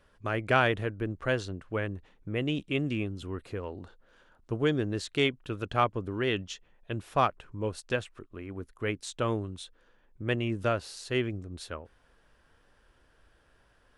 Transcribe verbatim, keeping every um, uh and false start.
My guide had been present when many Indians were killed. The women escaped to the top of the ridge and fought most desperately with great stones, many thus saving themselves.